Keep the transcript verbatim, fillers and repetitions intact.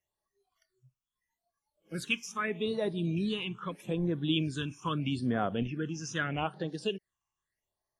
Und es gibt zwei Bilder, die mir im Kopf hängen geblieben sind von diesem Jahr. Wenn ich über dieses Jahr nachdenke, es sind